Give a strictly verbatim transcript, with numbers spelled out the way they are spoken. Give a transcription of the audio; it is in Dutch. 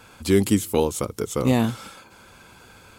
Junkies vol zaten. Zo. Ja.